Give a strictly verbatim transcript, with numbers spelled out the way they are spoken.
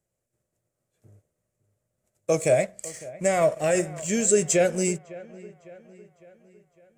Okay. Okay. Now, I usually gently